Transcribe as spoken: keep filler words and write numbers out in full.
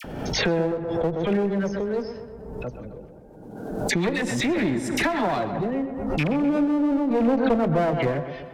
to hopefully win a series. That's my goal. To win a series? Come on! No, no, no, no, no, you're not gonna bag here.